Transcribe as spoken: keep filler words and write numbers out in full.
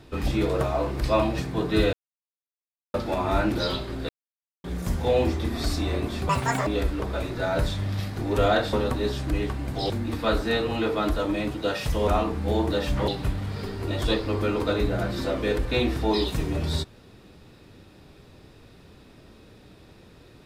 Oral, vamos poder com a ANDA com os deficientes e as localidades rurais desses mesmos povos e fazer um levantamento da história ou da história nas suas próprias localidades, saber quem foi o primeiro.